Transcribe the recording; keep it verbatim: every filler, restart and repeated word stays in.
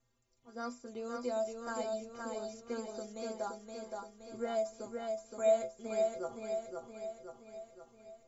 Thus live their sky into space made rest, rest,